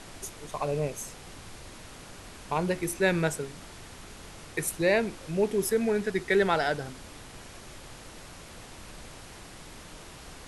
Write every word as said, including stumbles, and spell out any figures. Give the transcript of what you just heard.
مش على ناس. عندك اسلام مثلا، اسلام موت وسم وان انت تتكلم على ادهم.